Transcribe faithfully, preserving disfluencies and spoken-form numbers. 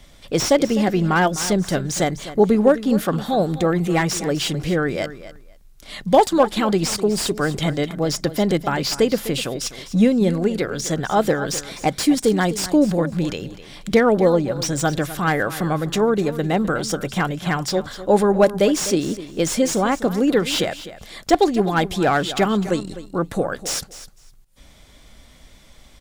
is said to be having mild symptoms and will be working from home during the isolation period. Baltimore County School Superintendent was defended by state officials, union leaders, and others at Tuesday night's school board meeting. Darrell Williams is under fire from a majority of the members of the county council over what they see is his lack of leadership. W Y P R's John Lee reports.